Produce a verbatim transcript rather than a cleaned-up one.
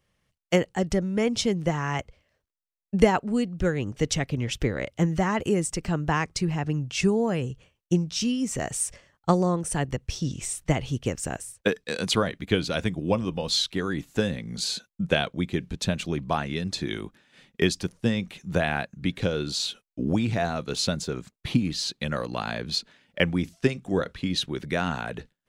a, a dimension that that would bring the check in your spirit. And that is to come back to having joy in Jesus alongside the peace that he gives us. That's right, because I think one of the most scary things that we could potentially buy into is to think that because we have a sense of peace in our lives and we think we're at peace with God,